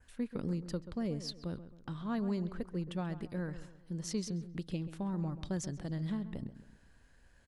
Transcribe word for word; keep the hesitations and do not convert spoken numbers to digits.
frequently took place, but a high wind quickly dried the earth, and the season became far more pleasant than it had been.